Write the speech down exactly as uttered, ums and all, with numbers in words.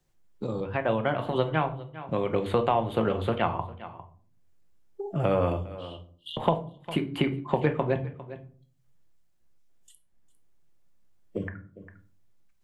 Ừ, hai đầu nó lại không giống nhau. Ừ, đầu sâu to, một số đầu sâu nhỏ. Ờ, không, chịu chịu không biết không biết.